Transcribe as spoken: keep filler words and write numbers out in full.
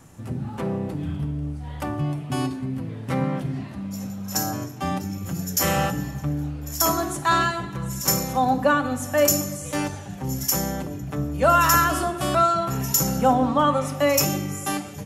On God's face, your eyes are from your mother's face.